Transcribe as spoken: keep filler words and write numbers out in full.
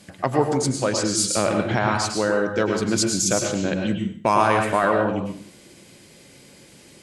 I've worked in some places uh, in the past where there was a misconception that you buy a firewall and you